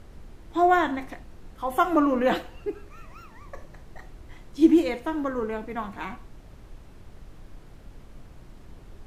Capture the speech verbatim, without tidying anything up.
เพราะว่าเขาฟังบรรลุเรื่อง จี พี เอส ฟังบรรลุเรื่องพี่น้องคะ